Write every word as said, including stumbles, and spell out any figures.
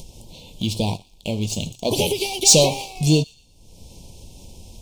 You've got everything. Okay, so the